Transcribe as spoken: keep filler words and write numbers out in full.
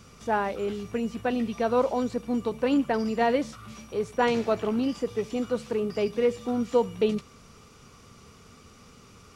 El principal indicador, once punto treinta unidades, está en cuatro mil setecientos treinta y tres punto veinte.